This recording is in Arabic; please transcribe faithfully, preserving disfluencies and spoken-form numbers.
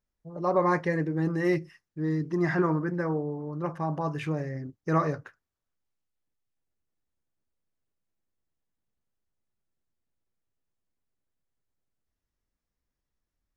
العبها معاك يعني، بما ان ايه الدنيا حلوه ما بيننا، ونرفع عن بعض شويه يعني. ايه رايك؟